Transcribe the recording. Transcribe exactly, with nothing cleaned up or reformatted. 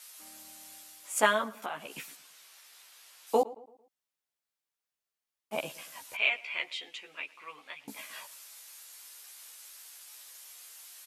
Psalm five. Oh, hey, pay attention to my groaning.